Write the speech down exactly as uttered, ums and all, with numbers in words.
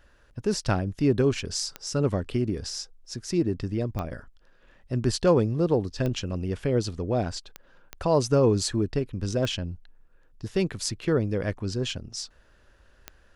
At this time Theodosius, son of Arcadius, succeeded to the empire, and bestowing little attention on the affairs of the West, caused those who had taken possession to think of securing their acquisitions.